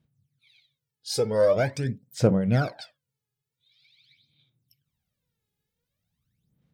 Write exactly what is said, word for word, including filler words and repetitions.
Some are elected, some are not.